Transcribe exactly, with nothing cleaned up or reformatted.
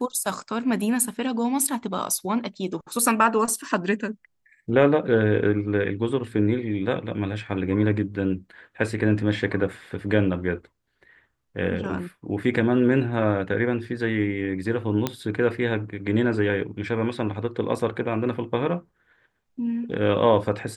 فرصة اختار مدينة اسافرها جوه مصر هتبقى اسوان اكيد، وخصوصا بعد وصف حضرتك. لا لا، آه، ال- الجزر في النيل لا لا ملهاش حل، جميلة جدا. تحسي كده انت ماشية كده في في جنة بجد. ما آه، شاء الله. وف- وفي كمان منها تقريبا في زي جزيرة في النص كده فيها جنينة زي مشابه مثلا لحديقة الأزهر كده عندنا في القاهرة. مم. اه آه، فتحس